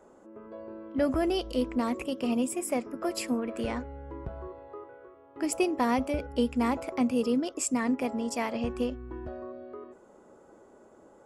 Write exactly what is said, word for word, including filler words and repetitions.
लोगों ने एकनाथ के कहने से सर्प को छोड़ दिया। कुछ दिन बाद एकनाथ अंधेरे में स्नान करने जा रहे थे।